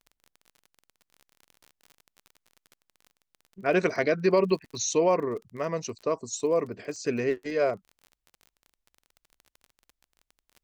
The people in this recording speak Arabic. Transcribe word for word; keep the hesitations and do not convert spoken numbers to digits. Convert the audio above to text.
عارف الحاجات دي برضو في الصور، مهما شفتها في الصور بتحس اللي هي